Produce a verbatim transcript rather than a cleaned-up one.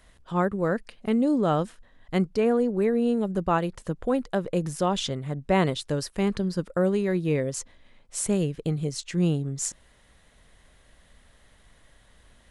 Hard work and new love and daily wearying of the body to the point of exhaustion had banished those phantoms of earlier years, save in his dreams.